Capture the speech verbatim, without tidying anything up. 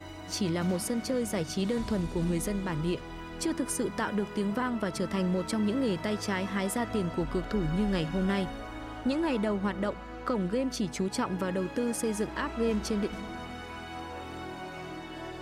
chỉ là một sân chơi giải trí đơn thuần của người dân bản địa, chưa thực sự tạo được tiếng vang và trở thành một trong những nghề tay trái hái ra tiền của cược thủ như ngày hôm nay. Những ngày đầu hoạt động, cổng game chỉ chú trọng vào đầu tư xây dựng app game trên điện